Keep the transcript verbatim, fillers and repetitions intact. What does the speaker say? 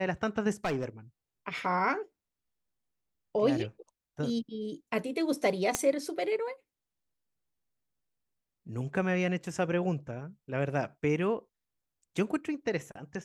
de las tantas de Spider-Man. Ajá. Oye, claro. ¿Y a ti te gustaría ser superhéroe? Nunca me habían hecho esa pregunta, la verdad, pero yo encuentro interesante